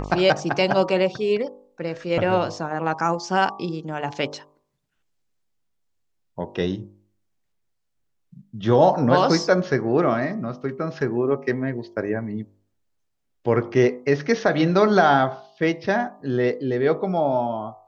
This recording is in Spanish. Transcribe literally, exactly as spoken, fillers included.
Si, si tengo que elegir, prefiero Ajá. saber la causa y no la fecha. Ok. Yo no estoy ¿Vos? tan seguro, ¿eh? No estoy tan seguro qué me gustaría a mí. Porque es que sabiendo la fecha, le, le veo como